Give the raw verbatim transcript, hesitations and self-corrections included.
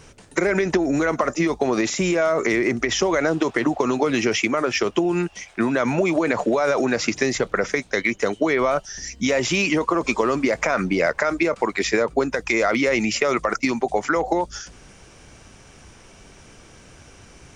Realmente un gran partido, como decía, eh, empezó ganando Perú con un gol de Yoshimar Yotun, en una muy buena jugada, una asistencia perfecta de Cristian Cueva, y allí yo creo que Colombia cambia, cambia porque se da cuenta que había iniciado el partido un poco flojo,